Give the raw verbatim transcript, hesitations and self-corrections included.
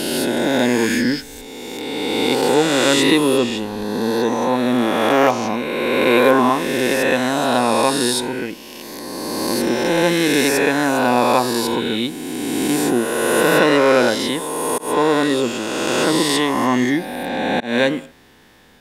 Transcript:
gagne